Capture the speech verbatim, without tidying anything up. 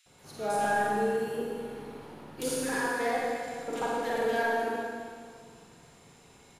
suara di Wisma Atlet tempat kita berada.